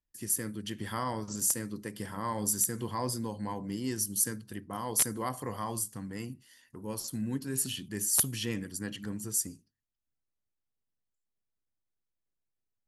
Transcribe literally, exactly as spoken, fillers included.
que sendo Deep House, sendo Tech House, sendo House normal mesmo, sendo Tribal, sendo Afro House também. Eu gosto muito desses, desses subgêneros, né, digamos assim.